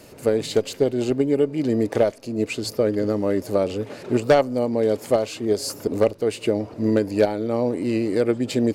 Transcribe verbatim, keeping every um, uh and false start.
dwadzieścia cztery, żeby nie robili mi kratki nieprzystojne na mojej twarzy. Już dawno moja twarz jest wartością medialną i robicie mi